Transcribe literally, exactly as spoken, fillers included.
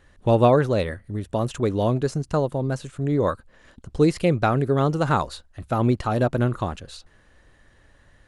Twelve hours later, in response to a long-distance telephone message from New York, the police came bounding around to the house and found me tied up and unconscious.